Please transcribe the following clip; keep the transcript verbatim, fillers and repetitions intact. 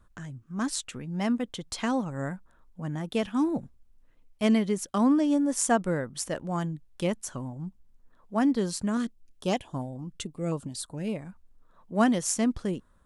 I must remember to tell her when I get home. And it is only in the suburbs that one gets home. One does not get home to Grosvenor Square. One is simply